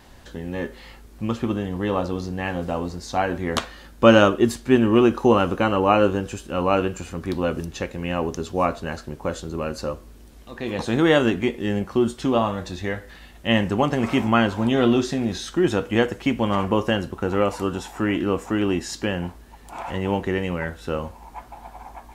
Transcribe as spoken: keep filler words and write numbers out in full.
screen. That most people didn't even realize it was a Nano that was inside of here. But uh, it's been really cool. I've gotten a lot of interest, a lot of interest from people that have been checking me out with this watch and asking me questions about it. So, okay, guys. So here we have the. It includes two Allen wrenches here, and the one thing to keep in mind is when you're loosening these screws up, you have to keep one on both ends because or else it'll just free, it'll freely spin, and you won't get anywhere. So.